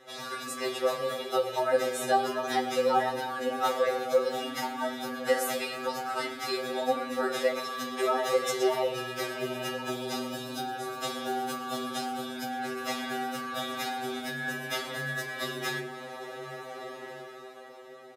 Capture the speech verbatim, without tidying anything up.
Cruise control of Morningstar and you are hovering for the camera. This vehicle could be more perfect. Drive it today.